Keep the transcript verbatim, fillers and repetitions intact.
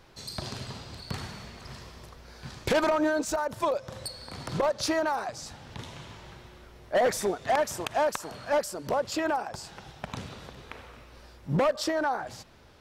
Pivot on your inside foot. Butt, chin, eyes. Excellent, excellent, excellent, excellent. Butt, chin, eyes. Butt, chin, eyes.